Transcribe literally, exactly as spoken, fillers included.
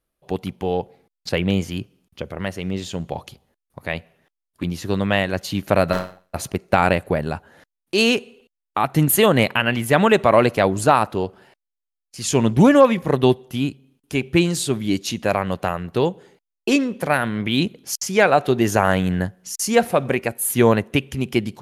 tipo sei mesi, cioè per me sei mesi sono pochi, ok? Quindi secondo me la cifra da aspettare è quella. E attenzione, analizziamo le parole che ha usato. Ci sono due nuovi prodotti che penso vi ecciteranno tanto, entrambi, sia lato design, sia fabbricazione, tecniche di